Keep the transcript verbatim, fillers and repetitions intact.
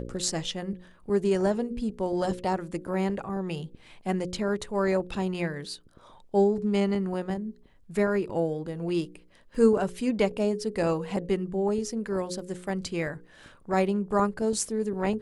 procession were the eleven people left out of the Grand Army and the territorial pioneers, old men and women, very old and weak, who a few decades ago had been boys and girls of the frontier, riding broncos through the rank